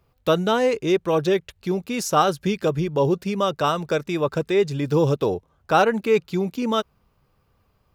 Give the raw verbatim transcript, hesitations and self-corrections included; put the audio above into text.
તન્નાએ એ project 'ક્યૂંકિ સાસ ભી કભી બહુ થી'માં કામ કરતી વખતે જ લીધો હતો કારણ કે 'ક્યૂંકિ' માં